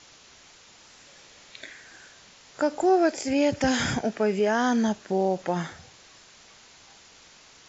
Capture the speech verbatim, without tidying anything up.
какого цвета у павиана попа